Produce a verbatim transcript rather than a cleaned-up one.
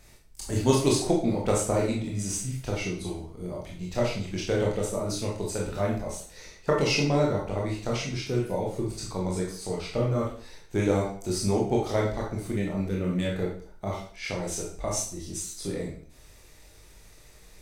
Ich muss bloß gucken, ob das da eben in diese Sleeve-Tasche und so, äh, ob die Taschen, die ich bestellt habe, dass da alles hundert Prozent reinpasst. Ich habe das schon mal gehabt, da habe ich Taschen bestellt, war auch fünfzehn Komma sechs Zoll Standard, will da das Notebook reinpacken für den Anwender und merke, ach scheiße, passt nicht, ist zu eng.